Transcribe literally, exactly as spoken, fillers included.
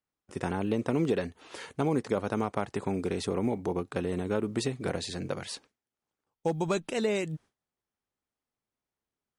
Tanaalleen tanum jedhan namoonni itti gaafatamaa paartii Koongireesii Oromoo obbo Baqqalee Nagaa dubbise garasiisan dabarsa. Obbo Baqqalee